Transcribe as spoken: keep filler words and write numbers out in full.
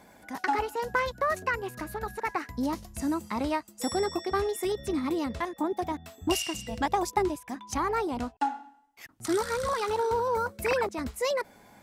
あかり先輩、どうしたんですかその姿。いや、その、あれや、そこの黒板にスイッチがあるやん。あ、ほんとだ。もしかして、また押したんですか？しゃあないやろ。その反応やめろー。ついなちゃん、ついな。